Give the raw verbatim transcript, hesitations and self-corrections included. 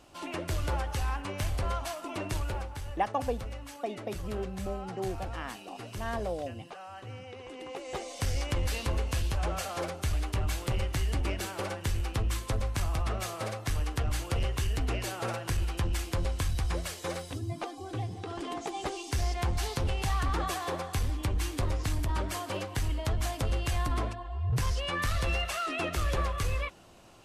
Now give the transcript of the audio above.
แล้วต้องไปไปไปยืนมุงดูกันอ่านเหรอหน้าโรงเนี่ย